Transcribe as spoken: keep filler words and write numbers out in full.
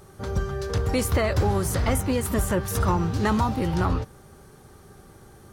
Vi ste uz S B S na srpskom, na mobilnom.